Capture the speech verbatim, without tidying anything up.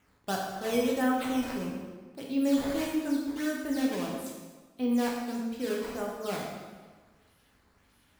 but pray without ceasing, that you may sing from pure benevolence and not from pure self-love.